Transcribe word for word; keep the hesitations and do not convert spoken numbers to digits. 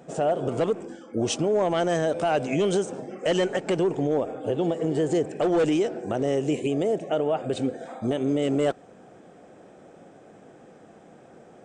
صار بالضبط. وشنو معناها قاعد ينجز الا ناكده لكم، هو هذوما انجازات اوليه معناها لحمايه الارواح باش ما